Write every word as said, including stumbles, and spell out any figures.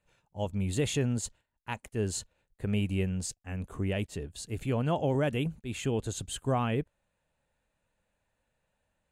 of musicians, actors, comedians, and creatives. If you're not already, be sure to subscribe.